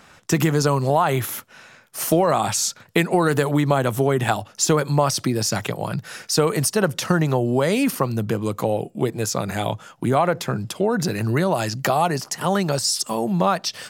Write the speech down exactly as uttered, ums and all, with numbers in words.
to give his own life for us in order that we might avoid hell. So it must be the second one. So instead of turning away from the biblical witness on hell, we ought to turn towards it and realize God is telling us so much